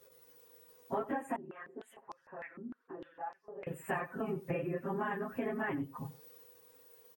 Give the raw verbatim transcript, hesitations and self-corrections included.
Otras alianzas se forjaron a lo largo del Sacro Imperio Romano Germánico.